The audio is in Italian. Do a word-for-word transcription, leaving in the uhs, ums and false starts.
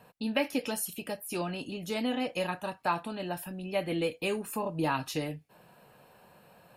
In vecchie classificazioni il genere era trattato nella famiglia delle Euforbiacee.